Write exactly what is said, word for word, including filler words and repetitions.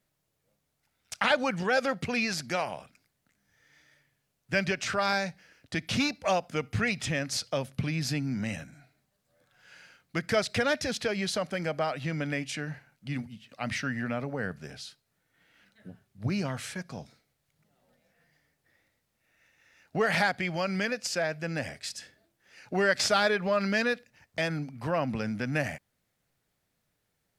I would rather please God than to try to keep up the pretense of pleasing men. Because can I just tell you something about human nature? You, I'm sure you're not aware of this. We are fickle. We're happy one minute, sad the next. We're excited one minute and grumbling the next.